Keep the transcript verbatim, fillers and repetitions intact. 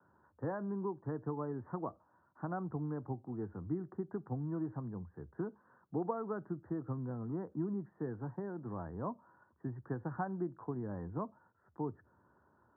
대한민국 대표과일 사과, 하남 동네 복국에서 밀키트 복요리 삼 종 세트, 모발과 두피의 건강을 위해 유닉스에서 헤어드라이어, 주식회사 한빛코리아에서 스포츠